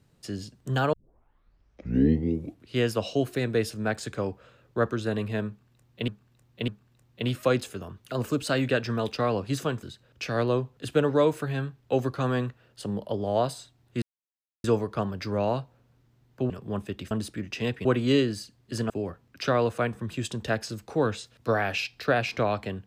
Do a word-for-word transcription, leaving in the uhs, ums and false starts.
is not only he has the whole fan base of Mexico representing him, and he, and he, and he fights for them. On the flip side, you got Jermell Charlo. He's fighting for this. Charlo, it's been a row for him, overcoming some a loss. He's, he's overcome a draw, but one fifty undisputed champion. What he is is an four. Charlo fighting from Houston, Texas, of course. Brash, trash talking,